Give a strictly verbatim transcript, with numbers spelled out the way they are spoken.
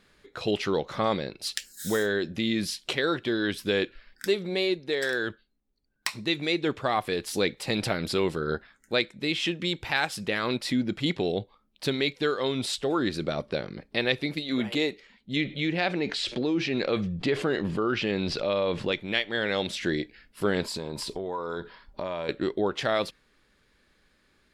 cultural comments where these characters that they've made their they've made their profits like ten times over, like they should be passed down to the people to make their own stories about them. And I think that you would right. get you you'd have an explosion of different versions of like Nightmare on Elm Street, for instance, or uh or Child's